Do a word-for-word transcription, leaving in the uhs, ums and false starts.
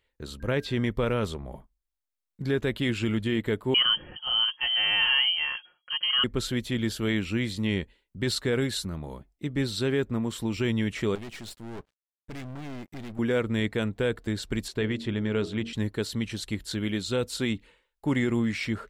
с братьями по разуму. Для таких же людей, как он, и посвятили свои жизни бескорыстному и беззаветному служению человечеству, прямые и регулярные контакты с представителями различных космических цивилизаций, курирующих